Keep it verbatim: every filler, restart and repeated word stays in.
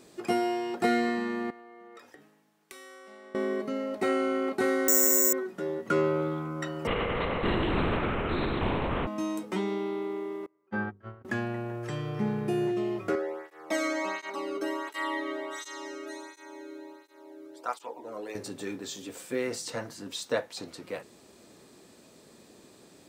That's what we're going to learn to do. This is your first tentative steps into getting